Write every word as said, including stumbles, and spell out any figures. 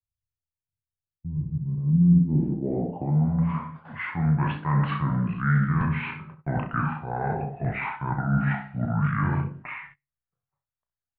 Les balcons són bastant senzilles pel que fa als ferros forjats.